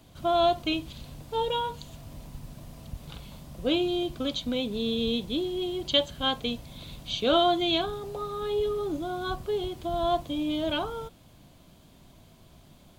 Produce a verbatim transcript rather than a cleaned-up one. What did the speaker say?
хати раз. Виклич мені, дівча, з хати, що я маю запитати раз.